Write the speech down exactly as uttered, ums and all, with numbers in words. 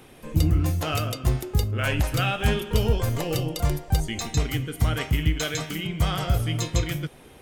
La isla del Coco, cinco corrientes para equilibrar el clima, cinco corrientes.